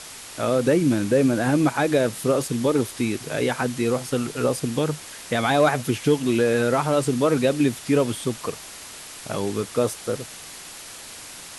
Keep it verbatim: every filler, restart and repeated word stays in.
اه دايما دايما اهم حاجه في راس البر فطير. اي حد يروح سل- راس البر. يعني معايا واحد في الشغل آه، راح راس البر جاب لي فطيره بالسكر او بالكاستر.